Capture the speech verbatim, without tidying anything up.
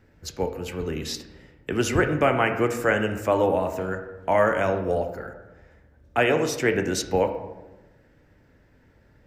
this book was released. It was written by my good friend and fellow author, R L Walker. I illustrated this book